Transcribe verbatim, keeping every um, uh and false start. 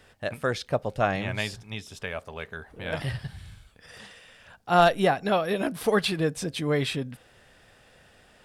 that first couple times. Yeah, needs needs to stay off the liquor. Yeah. uh, yeah, no, an unfortunate situation.